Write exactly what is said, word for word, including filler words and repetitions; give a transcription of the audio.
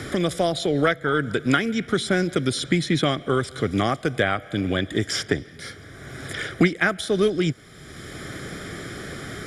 from the fossil record that ninety percent of the species on Earth could not adapt and went extinct. We absolutely